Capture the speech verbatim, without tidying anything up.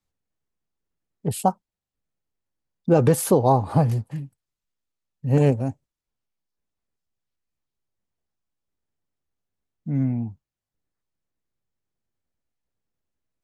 餌いや、別荘は、はい。ええ、うん。